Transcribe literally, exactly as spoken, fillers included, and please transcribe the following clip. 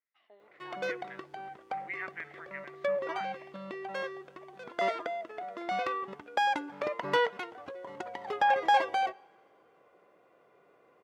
Forgiveness. We have been forgiven so much.